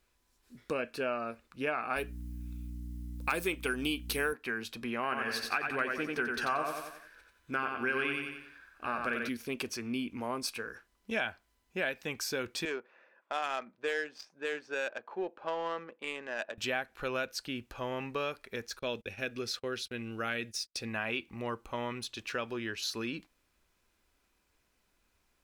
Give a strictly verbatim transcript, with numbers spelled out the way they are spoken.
But, uh, yeah, I I think they're neat characters, to be honest. I, do I think they're tough? Not really. Uh, but I do think it's a neat monster. Yeah. Yeah, I think so, too. Um, there's there's a, a cool poem in a, a Jack Preletsky poem book. It's called The Headless Horseman Rides Tonight, More Poems to Trouble Your Sleep.